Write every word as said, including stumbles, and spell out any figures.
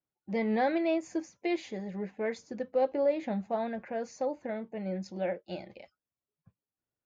The nominate subspecies refers to the population found across southern peninsular India.